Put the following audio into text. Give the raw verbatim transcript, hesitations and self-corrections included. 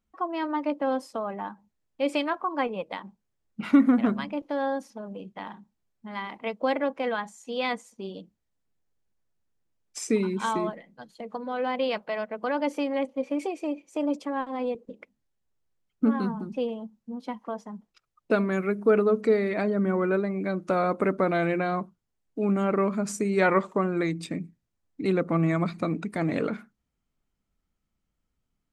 Comía más que todo sola. Y si no, con galleta, pero más que todo solita. La- recuerdo que lo hacía así. Sí, sí. Ahora no sé cómo lo haría, pero recuerdo que sí, le, sí, sí, sí, sí, sí le echaba galletica. Ah, sí, muchas cosas. También recuerdo que ay, a mi abuela le encantaba preparar, era un arroz así, arroz con leche, y le ponía bastante canela.